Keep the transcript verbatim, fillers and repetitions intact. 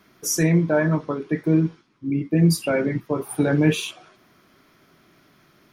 At the same time, a political meeting striving for Flemish